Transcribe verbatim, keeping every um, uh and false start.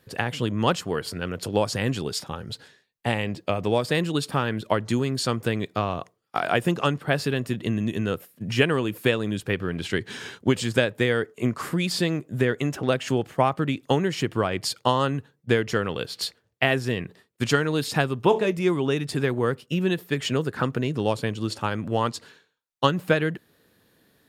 It's actually much worse than them. It's the Los Angeles Times. And uh, the Los Angeles Times are doing something, uh, I think, unprecedented in the, in the generally failing newspaper industry, which is that they're increasing their intellectual property ownership rights on their journalists. As in, the journalists have a book idea related to their work, even if fictional. The company, the Los Angeles Times, wants unfettered